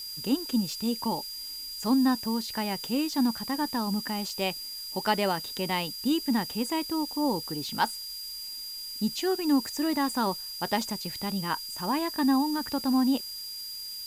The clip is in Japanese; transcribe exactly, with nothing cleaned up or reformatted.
元気にしていこう、そんな投資家や経営者の方々をお迎えして他では聞けないディープな経済トークをお送りします。日曜日のくつろいだ朝を私たちふたりが爽やかな音楽とともに